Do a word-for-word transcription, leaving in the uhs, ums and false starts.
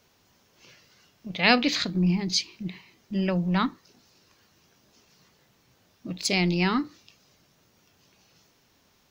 وتعاودي تخدمي هانتي الاولى والثانيه